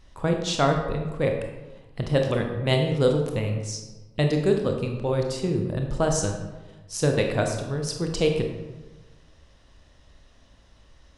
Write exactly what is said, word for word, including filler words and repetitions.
quite sharp and quick, and had learnt many little things, and a good-looking boy too, and pleasant, so that customers were taken.